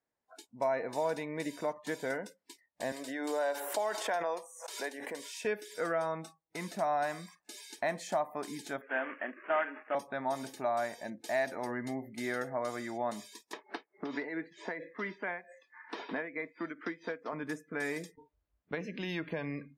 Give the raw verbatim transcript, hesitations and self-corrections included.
by avoiding MIDI clock jitter. And you have four channels that you can shift around in time and shuffle each of them and start and stop them on the fly and add or remove gear however you want. You'll be able to save presets, navigate through the presets on the display. Basically you can